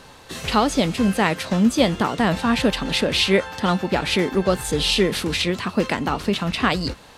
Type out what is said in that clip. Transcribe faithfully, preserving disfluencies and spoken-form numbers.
朝鲜正在重建导弹发射场的设施。特朗普表示，如果此事属实，他会感到非常诧异。